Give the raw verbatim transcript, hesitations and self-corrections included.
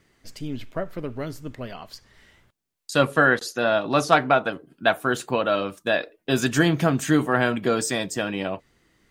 as teams prep for the runs to the playoffs. So first, uh, let's talk about the that first quote of that. It was a dream come true for him to go to San Antonio.